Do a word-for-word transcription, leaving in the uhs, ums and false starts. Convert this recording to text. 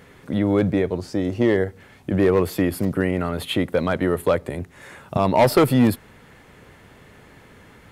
You would be able to see here, you'd be able to see some green on his cheek that might be reflecting. Um, also, if you use